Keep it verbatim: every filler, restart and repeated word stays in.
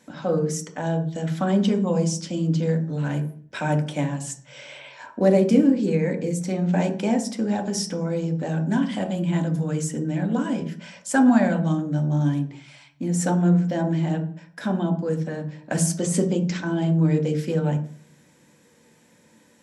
host of the Find Your Voice, Change Your Life podcast. What I do here is to invite guests who have a story about not having had a voice in their life somewhere along the line. You know, some of them have come up with a, a specific time where they feel like